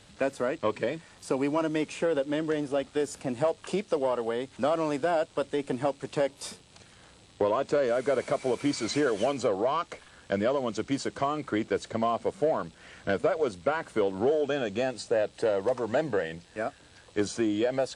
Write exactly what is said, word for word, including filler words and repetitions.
That's right. Okay. So we want to make sure that membranes like this can help keep the waterway. Not only that, but they can help protect. Well, I tell you, I've got a couple of pieces here. One's a rock, and the other one's a piece of concrete that's come off a form. And if that was backfilled, rolled in against that uh, rubber membrane, yeah. is the M S